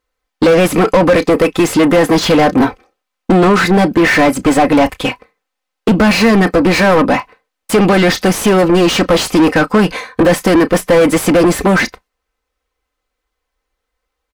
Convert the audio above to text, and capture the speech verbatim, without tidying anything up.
Для ведьмы-оборотня такие следы означали одно — нужно бежать без оглядки. И Бажена побежала бы, тем более, что силы в ней еще почти никакой, достойно постоять за себя не сможет.